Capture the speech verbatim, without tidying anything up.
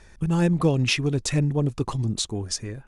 When I am gone, she will attend one of the convent schools here.